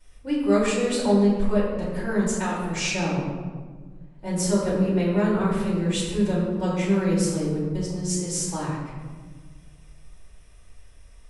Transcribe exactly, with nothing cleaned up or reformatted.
We grocers only put the currants out for show, and so that we may run our fingers through them luxuriously when business is slack.